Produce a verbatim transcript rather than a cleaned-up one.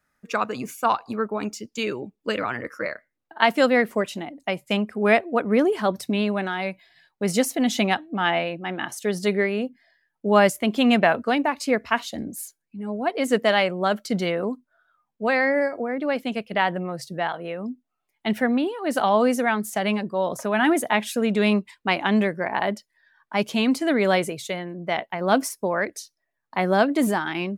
job that you thought you were going to do later on in your career? I feel very fortunate. I think where, what really helped me when I was just finishing up my, my master's degree was thinking about going back to your passions. You know, what is it that I love to do? Where, where do I think I could add the most value? And for me, it was always around setting a goal. So when I was actually doing my undergrad, I came to the realization that I love sport, I love design,